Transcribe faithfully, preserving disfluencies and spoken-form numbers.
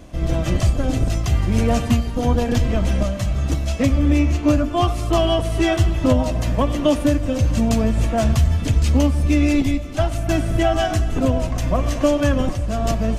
Ya no estás y así poderte amar. En mi cuerpo solo siento cuando cerca tú estás. Cosquillitas desde adentro cuando me vas a besar.